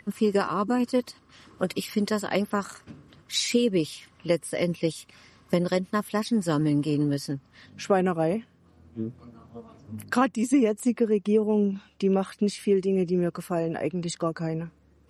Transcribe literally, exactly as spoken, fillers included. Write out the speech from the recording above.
viel gearbeitet und ich finde das einfach schäbig letztendlich, wenn Rentner Flaschen sammeln gehen müssen. Schweinerei. Hm. Gerade diese jetzige Regierung, die macht nicht viele Dinge, die mir gefallen, eigentlich gar keine.